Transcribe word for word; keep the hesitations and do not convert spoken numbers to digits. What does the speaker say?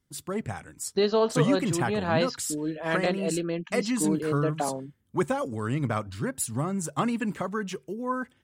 spray patterns. There's also so you a can junior high nooks, school and an elementary school in the town. Without worrying about drips, runs, uneven coverage, or